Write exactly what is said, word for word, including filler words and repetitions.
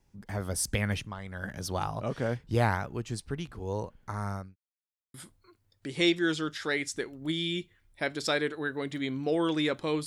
have a Spanish minor as well. Okay. Yeah, which is pretty cool. Um, Behaviors or traits that we have decided we're going to be morally opposed